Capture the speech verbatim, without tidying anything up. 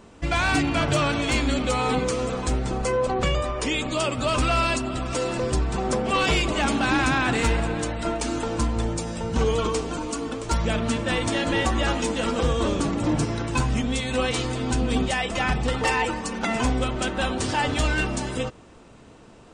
baag ma doon li nu doon ki góorgóorloo mooy jàmbaare góor gar mi day ñeme jàng jëloo ki mi roy mu njaay jaate njaay bu ko bëtam xañul